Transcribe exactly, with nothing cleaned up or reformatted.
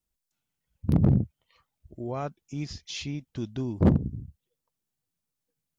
What is she to do?